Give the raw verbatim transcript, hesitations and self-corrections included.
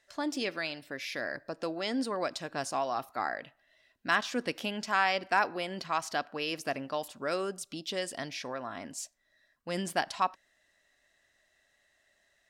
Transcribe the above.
Plenty of rain for sure, but the winds were what took us all off guard. Matched with the king tide, that wind tossed up waves that engulfed roads, beaches, and shorelines. Winds that topped